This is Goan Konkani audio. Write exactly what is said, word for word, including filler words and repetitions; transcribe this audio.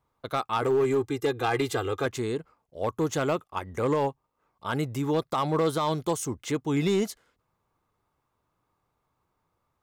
ताका आडवो येवपी त्या गाडी चालकाचेर ऑटो चालक आड्डलो आनी दिवो तांबडो जावन तो सुटचे पयलींच